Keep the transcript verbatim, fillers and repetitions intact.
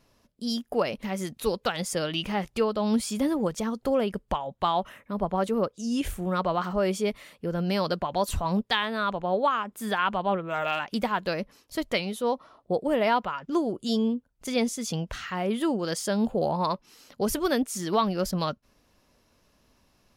衣柜开始做断舍离，开始丢东西，但是我家又多了一个宝宝，然后宝宝就会有衣服，然后宝宝还会有一些有的没有的宝宝床单啊，宝宝袜子啊，宝宝一大堆，所以等于说我为了要把录音这件事情排入我的生活，我是不能指望有什么